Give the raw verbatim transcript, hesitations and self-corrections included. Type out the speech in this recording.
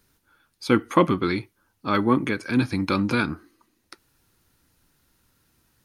So probably I won't get anything done then.